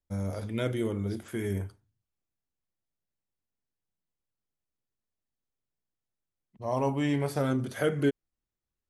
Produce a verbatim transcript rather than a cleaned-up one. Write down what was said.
آه، أجنبي ولا ليك في إيه؟ عربي مثلا بتحب.